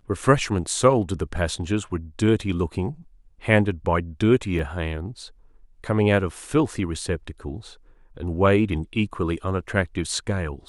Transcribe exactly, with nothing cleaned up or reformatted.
Refreshments sold to the passengers were dirty-looking, handed by dirtier hands, coming out of filthy receptacles, and weighed in equally unattractive scales.